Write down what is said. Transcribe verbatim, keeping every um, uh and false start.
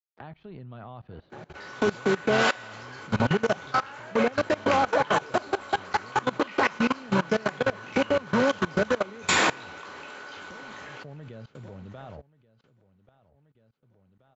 Actually, in my office. Form against avoid the battle.